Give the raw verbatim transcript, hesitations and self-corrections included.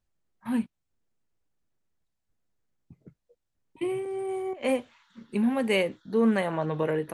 はい。えー、え、今までどんな山登られた